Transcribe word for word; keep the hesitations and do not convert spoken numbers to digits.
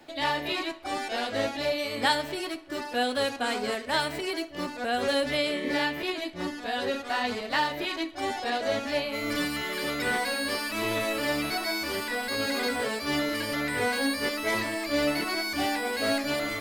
La fille du coupeur de blé, la fille du coupeur de paille, la fille du coupeur de blé, la fille du coupeur de paille, la fille du coupeur de blé.